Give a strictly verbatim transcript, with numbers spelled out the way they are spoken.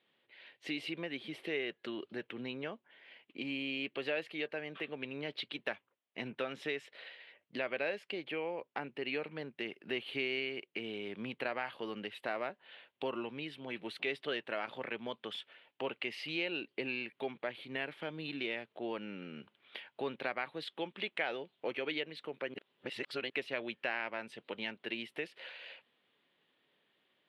Sí, sí me dijiste tu de tu niño, y pues ya ves que yo también tengo mi niña chiquita. Entonces, la verdad es que yo anteriormente dejé, eh, mi trabajo donde estaba por lo mismo y busqué esto de trabajos remotos, porque sí el el compaginar familia con con trabajo es complicado, o yo veía a mis compañeros a veces que se agüitaban, se ponían tristes,